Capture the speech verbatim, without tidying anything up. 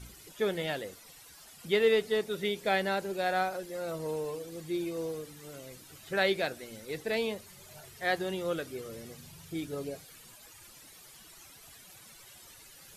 ਝੋਨੇ वाले जिहदे तुसी कायनात वगैरह हो दी छड़ाई करते हैं, इस तरह ही है। ए दोनों वो लगे हुए हैं। ठीक हो गया।